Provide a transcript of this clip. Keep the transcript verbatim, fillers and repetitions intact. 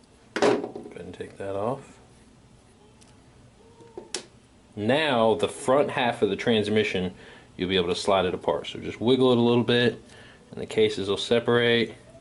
Go ahead and take that off. Now the front half of the transmission, you'll be able to slide it apart. So just wiggle it a little bit and the cases will separate.